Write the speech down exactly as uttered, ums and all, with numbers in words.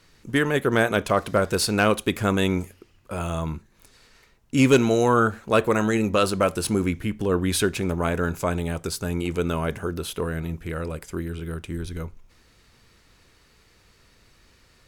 Beer Maker Matt and I talked about this, and now it's becoming um, even more like when I'm reading buzz about this movie, people are researching the writer and finding out this thing, even though I'd heard the story on N P R like three years ago or two years ago.